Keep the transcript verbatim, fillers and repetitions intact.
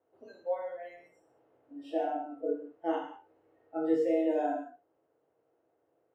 wasn't born and raised in the shop, but nah. I'm just saying, uh,